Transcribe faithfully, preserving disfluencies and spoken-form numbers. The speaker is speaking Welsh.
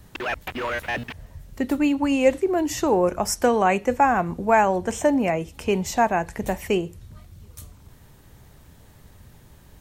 Dydw i wir ddim yn siŵr os dylai dy fam weld y lluniau cyn siarad gyda thi.